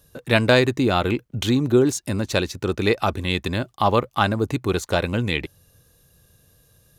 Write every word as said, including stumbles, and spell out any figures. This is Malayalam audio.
രണ്ടായിരത്തിയാറിൽ ഡ്രീംഗേൾസ് എന്ന ചലച്ചിത്രത്തിലെ അഭിനയത്തിന് അവർ അനവധി പുരസ്കാരങ്ങൾ നേടി.